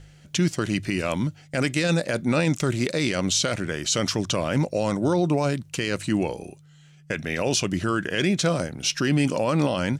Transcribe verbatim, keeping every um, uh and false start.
two thirty p.m., and again at nine thirty a.m. Saturday Central Time on Worldwide K F U O. It may also be heard anytime streaming online